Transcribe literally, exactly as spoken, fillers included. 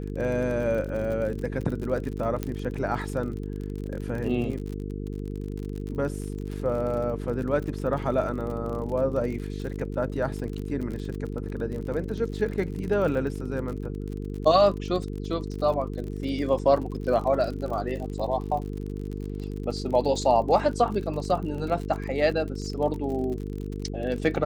الدكاتره دلوقتي بتعرفني بشكل احسن، فاهمني؟ بس ف... فدلوقتي بصراحه لا، انا وضعي في الشركه بتاعتي احسن كتير من الشركه بتاعتك القديمه. طب انت شفت شركه جديده ولا لسه زي ما انت؟ اه شفت شفت طبعا، كان في ايفا فارم كنت بحاول اقدم عليها بصراحه، بس الموضوع صعب. واحد صاحبي كان نصحني ان انا افتح عياده، بس برضو فكره